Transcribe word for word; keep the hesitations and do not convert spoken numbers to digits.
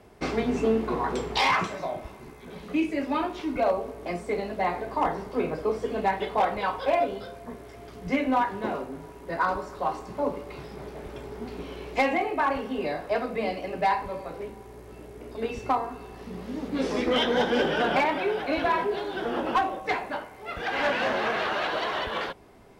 Freezing our asses off. He says, why don't you go and sit in the back of the car? Just three of us. Go sit in the back of the car. Now, Eddie did not know that I was claustrophobic. Has anybody here ever been in the back of a police, police car? Have you? Anybody? Oh, shut up.